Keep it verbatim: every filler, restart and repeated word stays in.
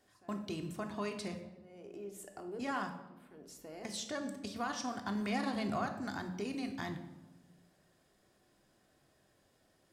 und dem von heute. Ja, es stimmt, ich war schon an mehreren Orten, an denen ein